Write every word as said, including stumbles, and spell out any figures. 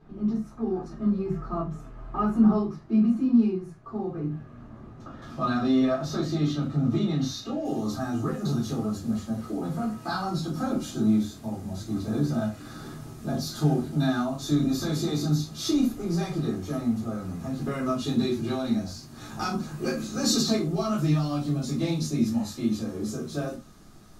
into sport and youth clubs. Alison Holt, B B C News, Corby. Well, now the uh, Association of Convenience Stores has written to the Children's Commissioner calling for a balanced approach to the use of mosquitoes. Uh, let's talk now to the Association's Chief Executive, James Logan. Thank you very much indeed for joining us. Um, let's, let's just take one of the arguments against these mosquitoes, that uh,